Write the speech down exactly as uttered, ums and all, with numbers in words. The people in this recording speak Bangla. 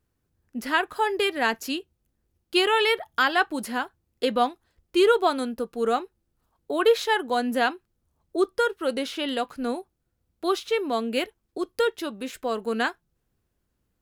ঝাড়খণ্ডের রাঁচি, কেরলের আলাপুঝা এবং তিরুবনন্তপুরম, ওড়িশার গঞ্জাম, উত্তরপ্রদেশের লক্ষ্ণৌ, পশ্চিমবঙ্গের উত্তর চব্বিশ পরগনা,